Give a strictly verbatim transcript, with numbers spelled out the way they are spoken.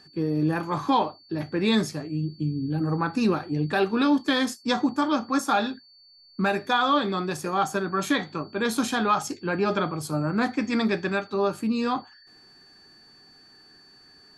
que le arrojó la experiencia y, y la normativa y el cálculo de ustedes y ajustarlo después al mercado en donde se va a hacer el proyecto. Pero eso ya lo, hace, lo haría otra persona. No es que tienen que tener todo definido.